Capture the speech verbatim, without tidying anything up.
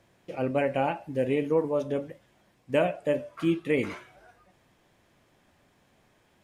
Alberta, the railroad was dubbed the Turkey Trail.